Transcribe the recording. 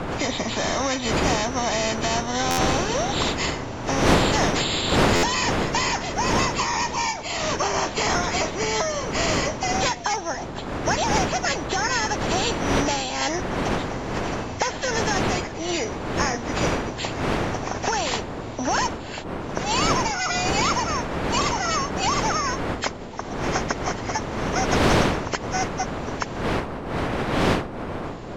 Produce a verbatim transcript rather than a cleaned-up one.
Was you careful, Endeavoros? Get over it. What do you think if I don't have a cape, man? As soon as I take you as the cage. Wait, what?